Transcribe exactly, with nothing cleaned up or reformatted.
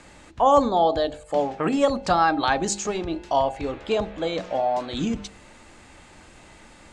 All know that for real-time live streaming of your gameplay on YouTube,